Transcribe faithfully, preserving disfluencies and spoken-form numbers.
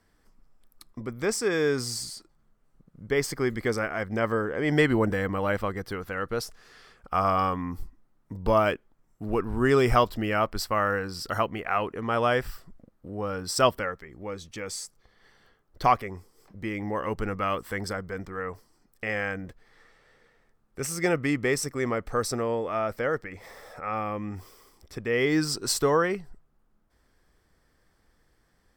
But this is basically because I, I've never, I mean, maybe one day in my life I'll get to a therapist. Um, but what really helped me up as far as, or helped me out in my life was self-therapy, was just talking, being more open about things I've been through. And this is going to be basically my personal uh, therapy. Um, today's story